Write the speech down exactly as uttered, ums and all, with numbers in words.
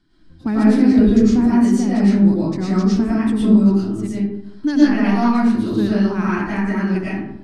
怀着这个对出发的期待生活，只要出发就会有可能性。那来到二十九岁的话，大家的感